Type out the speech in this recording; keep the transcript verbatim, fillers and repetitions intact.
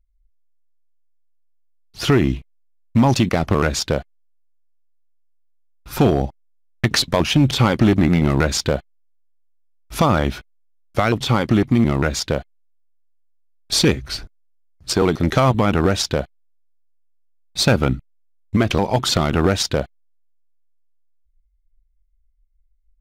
three. Multi-gap arrestor. four. Expulsion type lightning arrestor. five. Valve type lightning arrestor. six. Silicon carbide arrestor. seven. Metal oxide arrestor.